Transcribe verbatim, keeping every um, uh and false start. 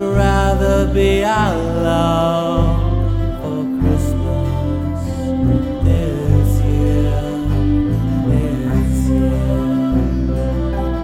rather be alone for Christmas this year, this year.